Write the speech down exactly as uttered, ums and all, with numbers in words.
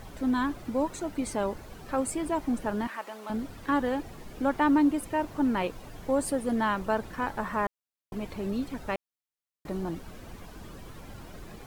सावथुना बक्स अफिसाव खावसे जाफुंसारनो हादोंमोन आरो लता मंगेशकर खननाय ओ सजना बरखा आहार मेथाइनि थाखाय जादोंमोन।